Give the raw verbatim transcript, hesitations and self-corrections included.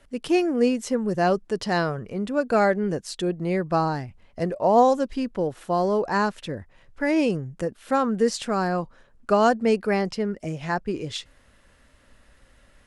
The king leads him without the town into a garden that stood near by, and all the people follow after, praying that from this trial God may grant him a happy issue.